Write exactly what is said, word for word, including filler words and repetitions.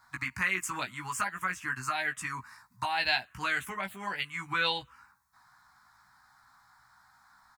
to be paid. So what? You will sacrifice your desire to buy that Polaris four by four, and you will